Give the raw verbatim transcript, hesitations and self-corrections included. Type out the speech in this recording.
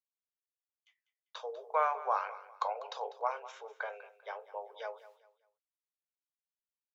土瓜灣港島灣附近有無遊？